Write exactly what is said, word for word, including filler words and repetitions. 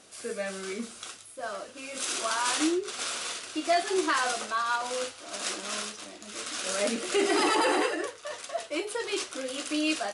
The memories. So here's one. He doesn't have a mouth or a nose or anything. It's a bit creepy, but